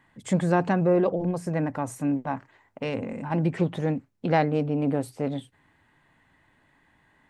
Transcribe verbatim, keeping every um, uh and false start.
Çünkü zaten böyle olması demek aslında e, hani bir kültürün ilerlediğini gösterir.